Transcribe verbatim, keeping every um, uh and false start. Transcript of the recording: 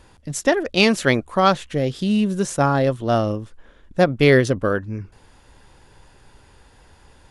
Instead of answering, Crossjay heaves the sigh of love that bears a burden.